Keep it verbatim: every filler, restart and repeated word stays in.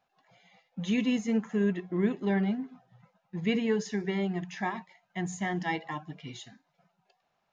Duties include route learning, video surveying of track, and sandite application.